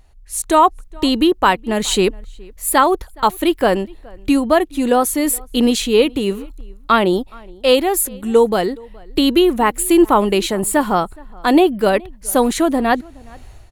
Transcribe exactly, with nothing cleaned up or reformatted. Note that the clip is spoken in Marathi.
stop TB partnership, south African tuberculosis initiative आणि एरस ग्लोबल टीबी व्हॅक्सिन फाउंडेशनसह अनेक गट संशोधनात